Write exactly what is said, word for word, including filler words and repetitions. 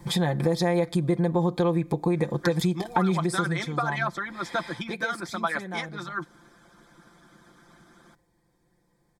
Čné dveře, jaký byt nebo hotelový pokoj jde otevřít, aniž by se zničil zámek. Jaké skříně národa.